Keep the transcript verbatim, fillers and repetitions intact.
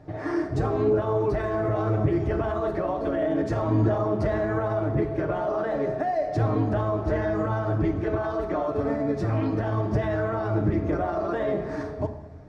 Tom don't turn around and pick a ballad, caught the man. Tom don't turn around and pick a ballad. Hey, Tom don't turn around and pick a ballad, caught the man. Tom don't turn around and pick a ballad.